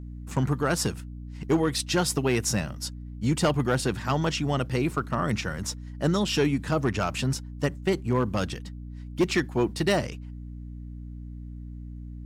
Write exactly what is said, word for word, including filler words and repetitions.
from Progressive. It works just the way it sounds. You tell Progressive how much you want to pay for car insurance, and they'll show you coverage options that fit your budget. Get your quote today